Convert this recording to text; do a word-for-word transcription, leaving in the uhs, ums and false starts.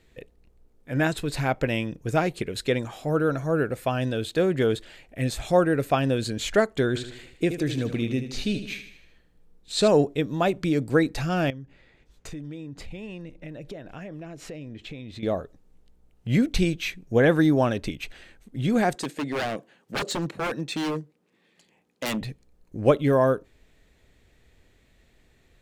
And that's what's happening with Aikido. It's getting harder and harder to find those dojos, and it's harder to find those instructors if there's nobody to teach. So it might be a great time to maintain, and again, I am not saying to change the art. You teach whatever you want to teach. You have to figure out what's important to you and what your art